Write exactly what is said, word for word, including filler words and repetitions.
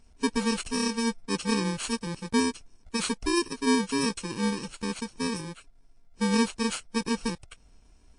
It was a struggle between significant the support of the majority in the exclusive areas. He used this with effect.